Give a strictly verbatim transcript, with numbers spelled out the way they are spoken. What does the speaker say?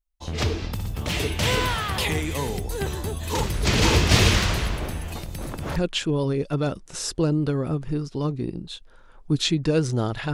K O. Perpetually about the splendor of his luggage, which he does not have.